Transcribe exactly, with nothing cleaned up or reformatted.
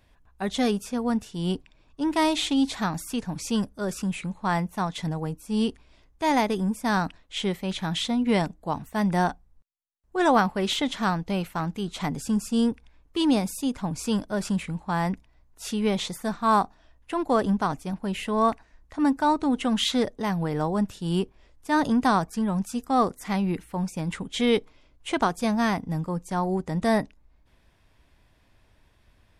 而这一切问题应该是一场系统性恶性循环造成的危机，带来的影响是非常深远广泛的。为了挽回市场对房地产的信心，避免系统性恶性循环，七月十四号，中国银保监会说，他们高度重视烂尾楼问题，将引导金融机构参与风险处置，确保建案能够交屋等等。